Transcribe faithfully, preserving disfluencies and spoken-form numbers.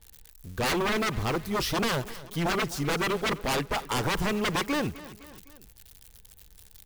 গালওয়ানে ভারতীয় সেনা কিভাবে চীনাদের উপর পাল্টা আঘাত হানলো দেখলেন?